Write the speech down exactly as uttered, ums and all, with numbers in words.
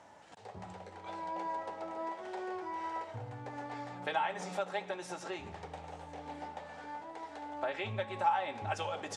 Wenn der eine sie verdrängt, dann ist das Regen. Bei Regen, da geht er ein. Also